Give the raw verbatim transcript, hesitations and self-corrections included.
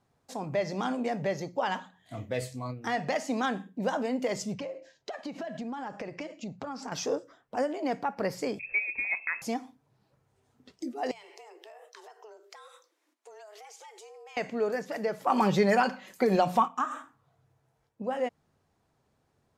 son baisman ou bien baiser quoi là? Un baisman. Un baisman. Il va venir t'expliquer. Toi, tu fais du mal à quelqu'un, tu prends sa chose, parce que lui n'est pas pressé. Tiens. Il va aller un peu, un peu, avec le temps, pour le respect d'une mère, pour le respect des femmes en général que l'enfant a. Il va aller